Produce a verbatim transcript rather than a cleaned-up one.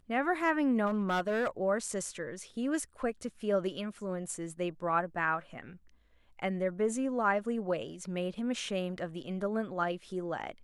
Never having known mother or sisters, he was quick to feel the influences they brought about him, and their busy, lively ways made him ashamed of the indolent life he led.